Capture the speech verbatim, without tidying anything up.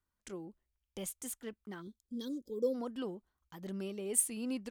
Doctor test ಸ್ಟ್ರಿಪ್‌ನ ನಂಗ್ ಕೊಡೋ ಮೊದ್ಲು ಅದ್ರ್ ಮೇಲೆ ಸೀನಿದ್ರು.